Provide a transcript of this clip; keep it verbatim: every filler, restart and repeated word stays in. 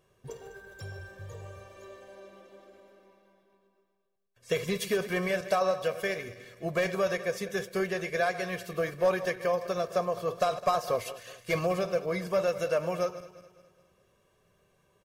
Техничкиот премиер Талат Џафери убедува дека сите сто илјади граѓани што до изборите ќе останат само со стар пасош, ќе можат да го извадат за да можат